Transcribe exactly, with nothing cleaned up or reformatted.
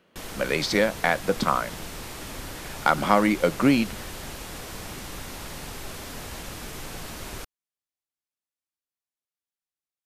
Malaysia at the time. Amhari agreed.